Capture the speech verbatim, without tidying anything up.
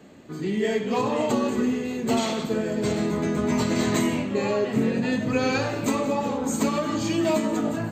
Lie godni na te, jedyny prędko stoisz